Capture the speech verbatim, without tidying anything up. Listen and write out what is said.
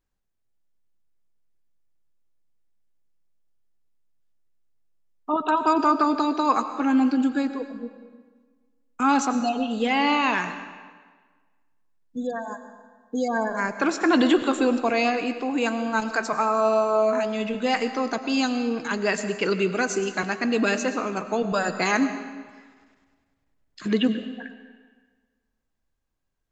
Oh, tahu tahu tahu tahu tahu tahu. Aku pernah nonton juga itu. Ah, Samdari, iya. Iya. Iya, terus kan ada juga film Korea itu yang ngangkat soal Hanyo juga itu, tapi yang agak sedikit lebih berat sih, karena kan dia bahasnya soal narkoba kan. Ada juga.